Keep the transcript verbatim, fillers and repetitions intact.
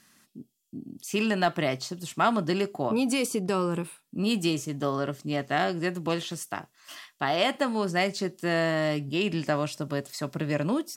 сильно напрячься, потому что мама далеко. Не десять долларов. Не десять долларов, нет, а где-то больше ста. Поэтому, значит, ей для того, чтобы это все провернуть,